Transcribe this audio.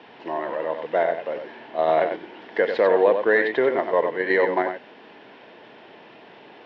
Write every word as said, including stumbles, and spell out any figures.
on it right off the bat, but uh, got several upgrades to it, and I've got a video of my